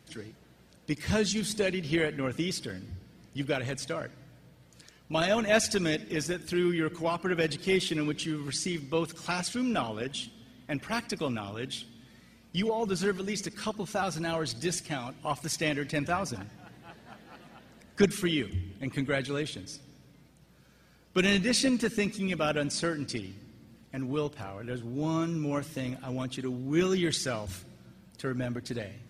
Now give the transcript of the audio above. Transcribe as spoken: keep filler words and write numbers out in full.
Because you've studied here at Northeastern, you've got a head start. My own estimate is that through your cooperative education, in which you've received both classroom knowledge and practical knowledge, you all deserve at least a couple thousand hours discount off the standard ten thousand. Good for you, and congratulations. But in addition to thinking about uncertainty and willpower, there's one more thing I want you to will yourself to remember today.